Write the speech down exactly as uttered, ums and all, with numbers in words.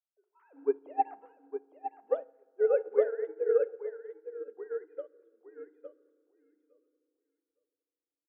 with with right. They're like wearing, they're like wearing, they're like wearing it up, wearing it up.